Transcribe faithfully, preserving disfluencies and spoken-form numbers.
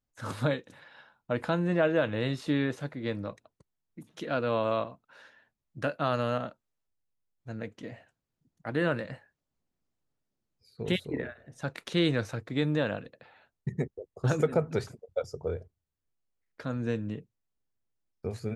お前、あれ完全にあれだよね。練習削減の、きあの、だ、あの、なんだっけ。あれだね。経費だそうそよね。削、経費の削減だよね、あれ。う。コストカ完全に。ットしてたから、そこで。完全に。そうそう。